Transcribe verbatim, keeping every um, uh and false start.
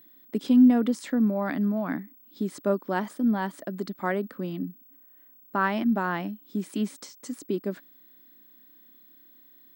The king noticed her more and more. He spoke less and less of the departed queen. By and by he ceased to speak of her.